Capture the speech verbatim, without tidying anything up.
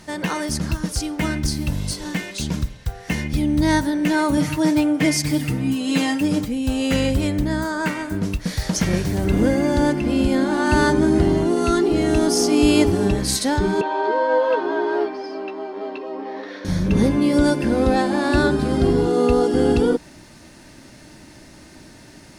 And all these cards you want to touch. You never know if winning this could really be enough. Take a look beyond the moon, you'll see the stars. When you look around, you know the